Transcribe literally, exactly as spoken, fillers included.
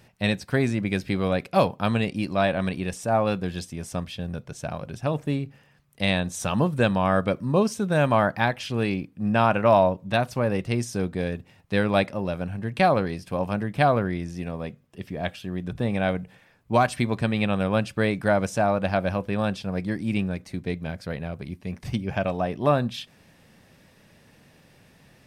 And it's crazy because people are like, oh, I'm going to eat light. I'm going to eat a salad. There's just the assumption that the salad is healthy. And some of them are, but most of them are actually not at all. That's why they taste so good. They're like eleven hundred calories, twelve hundred calories, you know, like if you actually read the thing. And I would watch people coming in on their lunch break, grab a salad to have a healthy lunch. And I'm like, you're eating like two Big Macs right now, but you think that you had a light lunch.